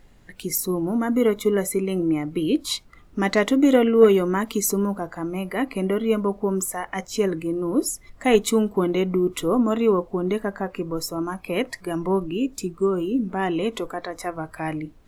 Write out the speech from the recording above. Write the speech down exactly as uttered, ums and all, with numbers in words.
Kisumu mabiro chulo siling mia abich. Matatu biro luwo yo ma Kisumu Kakamega kendo riembo kuom saa achiel gi nus ka ichung' kuonde duto moriwo kuonde kaka Kiboswa Market, Gambogi, Tigoi, Mbale to kata Chavakali.